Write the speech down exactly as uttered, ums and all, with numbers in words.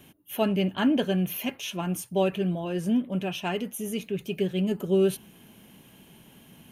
Von den anderen Fettschwanzbeutelmäusen unterscheidet sie sich durch die geringe Größe.